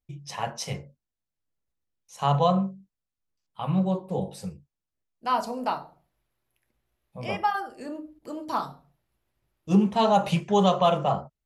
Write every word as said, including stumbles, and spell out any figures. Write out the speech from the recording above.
자체. 사 번 아무것도 없음. 나 정답. 정답. 일 번 음, 음파. 음파가 빛보다 빠르다.